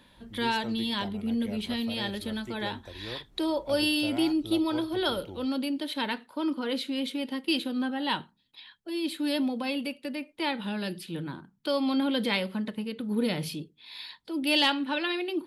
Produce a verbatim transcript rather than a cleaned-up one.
নিয়ে আর বিভিন্ন বিষয় নিয়ে আলোচনা করা। তো ওই দিন কি মনে হলো, অন্যদিন তো সারাক্ষণ ঘরে শুয়ে শুয়ে থাকি সন্ধ্যাবেলা, ওই শুয়ে মোবাইল দেখতে দেখতে আর ভালো লাগছিল না। তো মনে হলো যাই ওখানটা থেকে একটু ঘুরে আসি। তো গেলাম, ভাবলাম এমনি